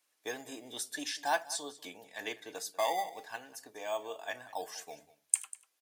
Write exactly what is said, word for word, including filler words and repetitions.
Während die Industrie stark zurückging, erlebte das Bau- und Handelsgewerbe einen Aufschwung.